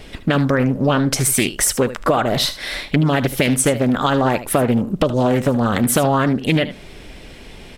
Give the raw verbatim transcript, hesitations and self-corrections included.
numbering one to six. We've got it. In my defensive, and I like voting below the line. So I'm in it